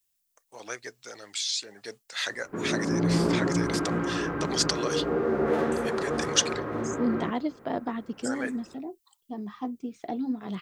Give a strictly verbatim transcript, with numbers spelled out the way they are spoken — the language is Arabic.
والله بجد أنا مش يعني بجد حاجة حاجة تقرف، حاجة تقرف. طب طب ما تطلّقي، يعني بجد إيه المشكلة؟ وأنت عارف بقى بعد أنا كده مالي. مثلًا لمّا حد يسألهم على